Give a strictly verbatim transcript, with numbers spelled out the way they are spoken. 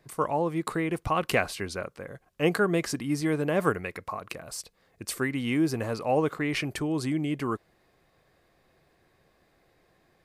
For all of you creative podcasters out there, Anchor makes it easier than ever to make a podcast. It's free to use and has all the creation tools you need to record.